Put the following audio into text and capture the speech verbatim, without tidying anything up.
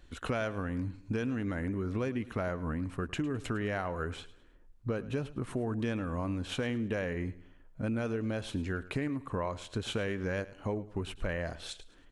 Clavering then remained with Lady Clavering for two or three hours, but just before dinner on the same day, another messenger came across to say that hope was past.